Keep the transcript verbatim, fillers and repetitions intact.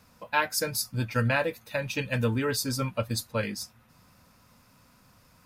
accents the dramatic tension and the lyricism of his plays.